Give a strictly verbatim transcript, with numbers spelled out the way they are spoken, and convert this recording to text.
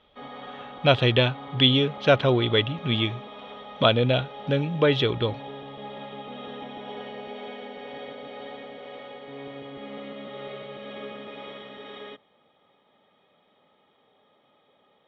नाथाय दा बेयो जाथावै बायदि नुयो मानोना नों बायजोआव दं।